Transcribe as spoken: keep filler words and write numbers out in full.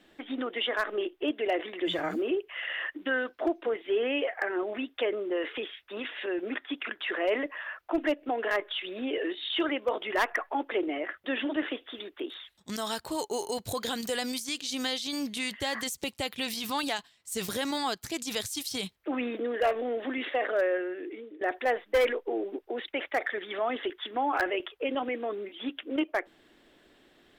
Casino de Gérardmer et de la ville de Gérardmer de proposer un week-end festif multiculturel complètement gratuit sur les bords du lac en plein air, deux jours de festivités. On aura quoi au, au programme? De la musique, j'imagine, du théâtre, des spectacles vivants. Il y a, c'est vraiment très diversifié. Oui, nous avons voulu faire euh, la place belle au, au spectacle vivant, effectivement, avec énormément de musique, mais pas